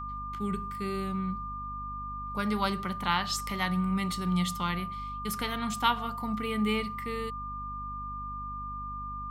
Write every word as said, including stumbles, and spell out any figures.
porque quando eu olho para trás, se calhar em momentos da minha história, eu se calhar não estava a compreender que